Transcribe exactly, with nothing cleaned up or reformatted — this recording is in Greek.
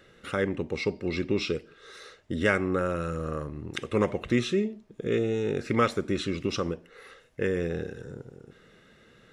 Χάιμ το ποσό που ζητούσε για να τον αποκτήσει. Ε, θυμάστε τι συζητούσαμε ε,